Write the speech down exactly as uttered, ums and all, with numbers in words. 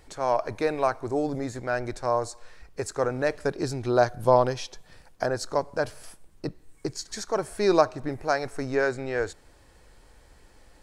Guitar, again, like with all the Music Man guitars, it's got a neck that isn't lac varnished, and it's got that, f it, it's just got to feel like you've been playing it for years and years.